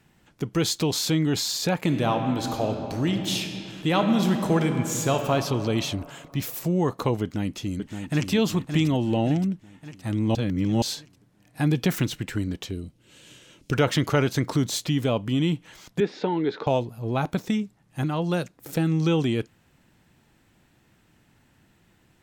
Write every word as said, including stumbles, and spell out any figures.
The Bristol Singer's second album is called Breach. The album is recorded in self-isolation before covid nineteen, and it deals with being alone and loneliness and the difference between the two. Production credits include Steve Albini. This song is called Lapathy, and I'll let Fen Lilly